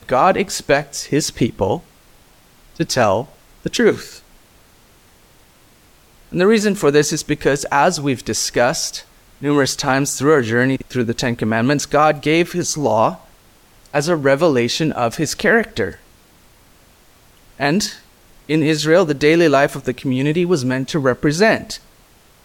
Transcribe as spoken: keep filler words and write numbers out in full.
God expects his people to tell the truth. And the reason for this is because, as we've discussed numerous times through our journey through the Ten Commandments, God gave his law as a revelation of his character. And in Israel, the daily life of the community was meant to represent